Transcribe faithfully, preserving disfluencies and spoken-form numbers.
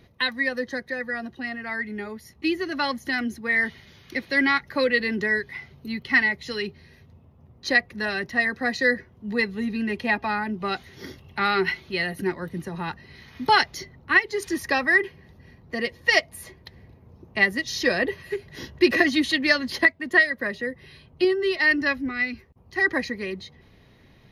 every other truck driver on the planet already knows. These are the valve stems where if they're not coated in dirt, you can actually check the tire pressure with leaving the cap on, but uh, yeah, that's not working so hot. But I just discovered that it fits as it should, because you should be able to check the tire pressure in the end of my tire pressure gauge.